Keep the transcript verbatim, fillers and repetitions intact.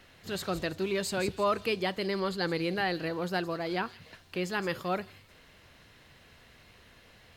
Nuestros contertulios hoy porque ya tenemos la merienda del Rebós de Alboraya, que es la mejor